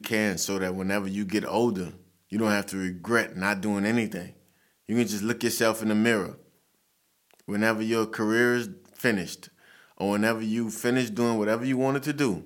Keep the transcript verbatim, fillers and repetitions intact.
can, so that whenever you get older, you don't have to regret not doing anything. You can just look yourself in the mirror. Whenever your career is finished, or whenever you finish doing whatever you wanted to do,